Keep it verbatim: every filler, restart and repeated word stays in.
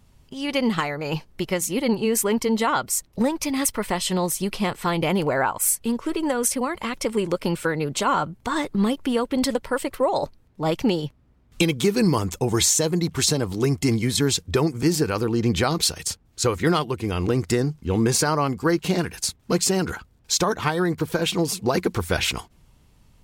You didn't hire me because you didn't use LinkedIn Jobs. LinkedIn has professionals you can't find anywhere else, including those who aren't actively looking for a new job, but might be open to the perfect role, like me. In a given month, over seventy percent of LinkedIn users don't visit other leading job sites. So if you're not looking on LinkedIn, you'll miss out on great candidates like Sandra. Start hiring professionals like a professional.